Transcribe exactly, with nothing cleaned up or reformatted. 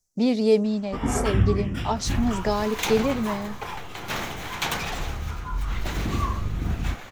Bir yemin et sevgilim, aşkımız galip gelir mi?